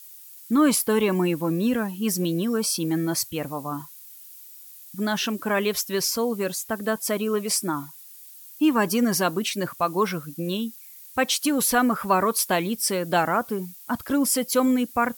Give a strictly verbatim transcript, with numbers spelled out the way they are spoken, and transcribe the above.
Но история моего мира изменилась именно с первого. В нашем королевстве Солверс тогда царила весна. И в один из обычных погожих дней, почти у самых ворот столицы Дораты, открылся темный портал,